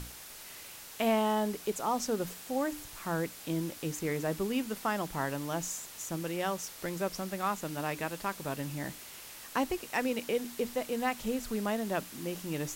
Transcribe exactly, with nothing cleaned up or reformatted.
And it's also the fourth part in a series, I believe the final part, unless somebody else brings up something awesome that I got to talk about in here. I think, I mean, in, if that, in that case, we might end up making it a